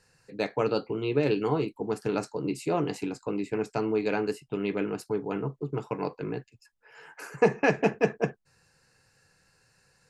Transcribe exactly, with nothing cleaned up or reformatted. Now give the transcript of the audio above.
de acuerdo a tu nivel, ¿no? Y cómo estén las condiciones. Si las condiciones están muy grandes y tu nivel no es muy bueno, pues mejor no te metes.